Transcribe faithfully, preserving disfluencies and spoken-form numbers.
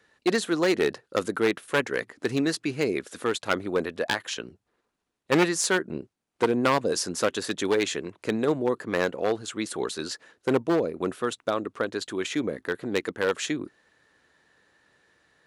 It is related of the great Frederick that he misbehaved the first time he went into action, and it is certain that a novice in such a situation can no more command all his resources than a boy when first bound apprentice to a shoemaker can make a pair of shoes.